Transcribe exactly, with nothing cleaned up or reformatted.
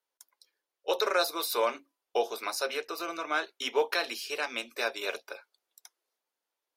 Otros rasgos son ojos más abiertos de lo normal y boca ligeramente abierta.